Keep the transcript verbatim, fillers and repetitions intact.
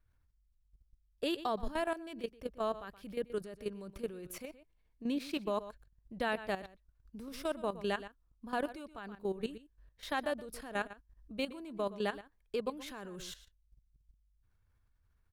এই অভয়ারণ্যে দেখতে পাওয়া পাখিদের প্রজাতির মধ্যে রয়েছে নিশি বক, ডার্টার, ধূসর বগলা, ভারতীয় পানকৌড়ি, সাদা দোছারা, বেগুনি বগলা এবং সারস।